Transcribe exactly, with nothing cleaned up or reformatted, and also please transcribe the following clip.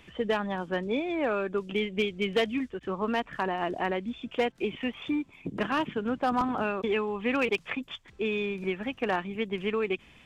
ces dernières années, euh, donc les, des, des adultes se remettre à la, à la bicyclette, et ceci grâce notamment euh, au vélo électrique. Et il est vrai que l'arrivée des vélos électriques